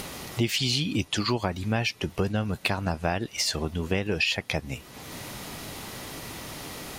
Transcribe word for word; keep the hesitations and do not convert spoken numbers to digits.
L'effigie est toujours à l'image de bonhomme carnaval et se renouvelle chaque année.